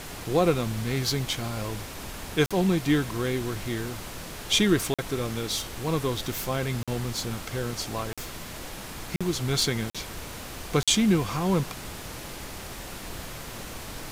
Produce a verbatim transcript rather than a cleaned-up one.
What an amazing child! If only dear Gray were here. She reflected on this, one of those defining moments in a parent's life. He was missing it, but she knew how important